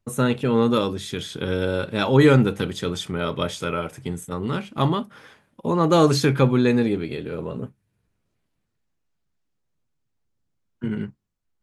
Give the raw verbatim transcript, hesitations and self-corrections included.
Sanki ona da alışır. Ee, ya o yönde tabii çalışmaya başlar artık insanlar ama ona da alışır, kabullenir gibi geliyor bana. Hı.